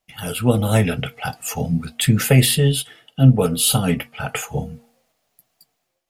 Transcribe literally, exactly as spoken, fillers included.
It has one island platform with two faces and one side platform.